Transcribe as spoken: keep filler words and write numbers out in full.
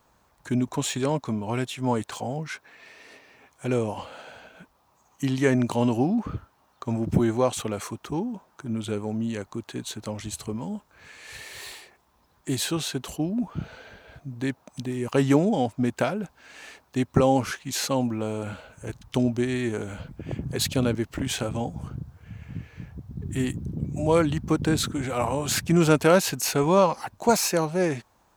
que nous considérons comme relativement étrange. Alors, il y a une grande roue, comme vous pouvez voir sur la photo que nous avons mis à côté de cet enregistrement. Et sur cette roue, des, des rayons en métal, des planches qui semblent être tombées. Est-ce qu'il y en avait plus avant? Et moi, l'hypothèse que j'ai... Alors, ce qui nous intéresse, c'est de savoir à quoi servait